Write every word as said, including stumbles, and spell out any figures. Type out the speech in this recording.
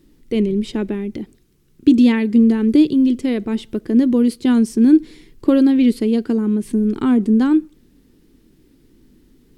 denilmiş haberde. Bir diğer gündemde İngiltere Başbakanı Boris Johnson'ın koronavirüse yakalanmasının ardından